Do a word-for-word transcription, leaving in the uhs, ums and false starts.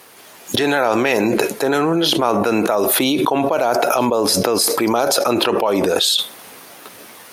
Generalment tenen un esmalt dental fi comparat amb el dels primats antropoides.